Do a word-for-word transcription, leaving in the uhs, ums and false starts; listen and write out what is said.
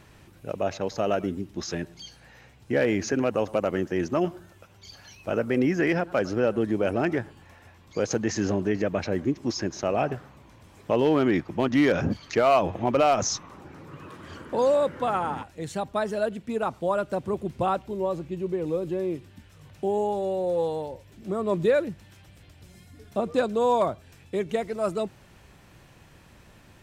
Abaixar o salário em vinte por cento. E aí, você não vai dar os parabéns para eles, não? Parabeniza aí, rapaz, o vereador de Uberlândia, com essa decisão dele de abaixar em vinte por cento o salário. Falou, meu amigo. Bom dia. Tchau. Um abraço. Opa! Esse rapaz é lá de Pirapora, tá preocupado com nós aqui de Uberlândia, hein? O... Como é o nome dele? Antenor. Ele quer que nós damos...